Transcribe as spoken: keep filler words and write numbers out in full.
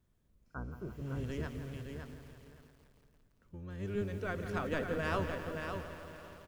อ่านหนังสือคุณมีหรือยังมีหรือยังถูกไหมเรื่องนั้นกลายเป็นข่าวใหญ่ไปแล้ว